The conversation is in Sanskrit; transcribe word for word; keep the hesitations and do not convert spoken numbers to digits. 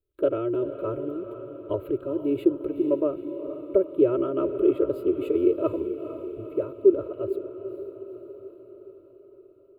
कराणां कारणात् आफ्रिकादेशं प्रति मम ट्रक् यानानां प्रेषणस्य विषये अहं व्याकुलः अस्मि।